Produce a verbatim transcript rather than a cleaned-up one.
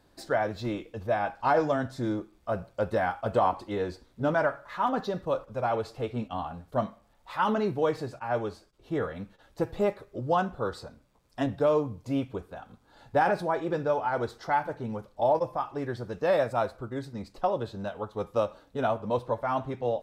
strategy that I learned to ad adapt, adopt is no matter how much input that I was taking on, from how many voices I was hearing, to pick one person and go deep with them. That is why, even though I was trafficking with all the thought leaders of the day as I was producing these television networks with the, you know, the most profound people